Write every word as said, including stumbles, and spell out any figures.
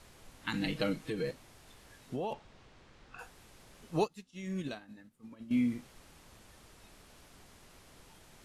and they don't do it. What what did you learn then from when you